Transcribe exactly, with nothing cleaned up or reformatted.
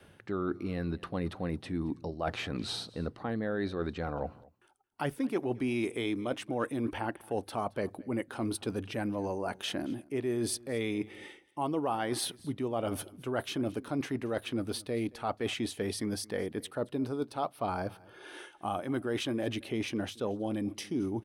in the twenty twenty-two elections, in the primaries or the general? I think it will be a much more impactful topic when it comes to the general election. It is a on the rise. We do a lot of direction of the country, direction of the state, top issues facing the state. It's crept into the top five. Uh, immigration and education are still one and two.